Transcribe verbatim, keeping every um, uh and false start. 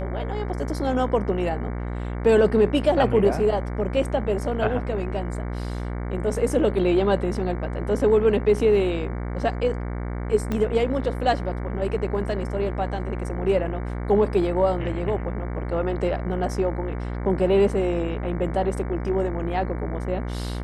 Bueno, ya pues esta es una nueva oportunidad, ¿no? Pero lo que me pica es la ah, curiosidad. ¿Por qué esta persona Ajá. busca venganza? Entonces eso es lo que le llama atención al pata. Entonces vuelve una especie de... O sea, es, es, y, y hay muchos flashbacks, pues, ¿no? Hay que te cuentan la historia del pata antes de que se muriera, ¿no? Cómo es que llegó a donde llegó, pues, ¿no? Porque obviamente no nació con, con querer ese, a inventar este cultivo demoníaco, como sea.